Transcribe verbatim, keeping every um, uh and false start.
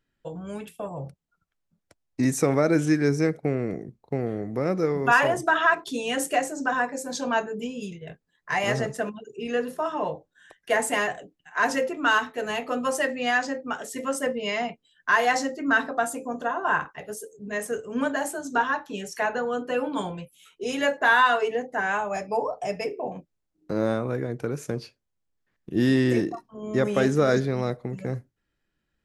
Muito forró. E são várias ilhas né, com, com banda ou Várias só? barraquinhas, que essas barracas são chamadas de ilha. Aí a Aham. gente chama Ilha de Forró. Que assim, a, a gente marca, né? Quando você vier, a gente, ma- se você vier, aí a gente marca para se encontrar lá. Aí você, nessa, uma dessas barraquinhas, cada uma tem um nome. Ilha tal, ilha tal. É bom, é bem bom. Ah, legal, interessante. Tem E, e a pamonha, tem paisagem lá, como que é?